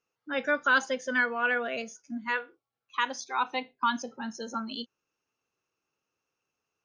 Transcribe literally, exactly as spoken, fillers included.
Microplastics in our waterways can have catastrophic consequences on the ecosystem.